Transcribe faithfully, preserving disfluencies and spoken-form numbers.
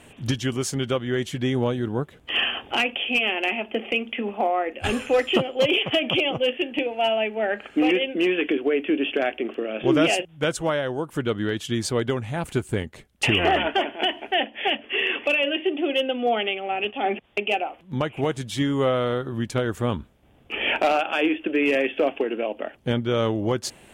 Did you listen to W H U D while you would work? I can't. I have to think too hard. Unfortunately, I can't listen to it while I work. But music, in... music is way too distracting for us. Well, that's yes. that's why I work for W H U D, so I don't have to think too hard. But I listen to it in the morning a lot of times when I get up. Mike, what did you uh, retire from? Uh, I used to be a software developer. And uh, what's